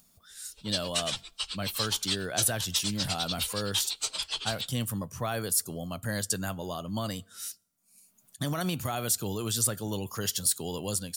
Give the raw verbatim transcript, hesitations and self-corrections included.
you know, uh, my first year, I was actually junior high. My first, I came from a private school. My parents didn't have a lot of money. And when I mean private school, it was just like a little Christian school. It wasn't